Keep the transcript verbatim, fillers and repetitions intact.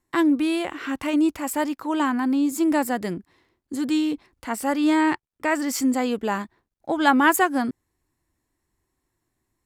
आं बे हाथाइनि थासारिखौ लानानै जिंगा जादों। जुदि थासारिया गाज्रिसिन जायोब्ला अब्ला मा जागोन?